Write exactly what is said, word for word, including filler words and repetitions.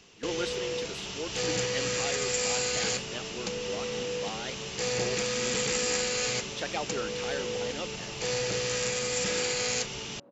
You're listening to the Sports League Empire Podcast Network, brought to you by Full Communication. Check out their entire lineup at